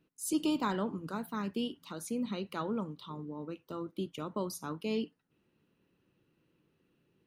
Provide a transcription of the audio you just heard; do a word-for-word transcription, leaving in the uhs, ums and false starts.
司機大佬唔該快啲，頭先喺九龍塘和域道跌左部手機